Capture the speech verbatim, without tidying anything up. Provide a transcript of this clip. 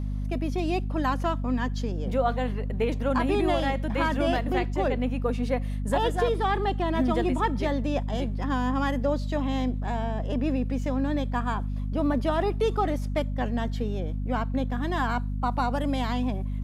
के पीछे ये खुलासा होना चाहिए, जो अगर देशद्रोह नहीं भी हो रहा है तो देशद्रोह हाँ, मैन्युफैक्चर करने की कोशिश है। एक चीज और मैं कहना चाहूंगी बहुत जल्दी, हाँ, हमारे दोस्त जो हैं एबीवीपी से, उन्होंने कहा जो मेजॉरिटी को रिस्पेक्ट करना चाहिए, जो आपने कहा ना आप पावर में आए हैं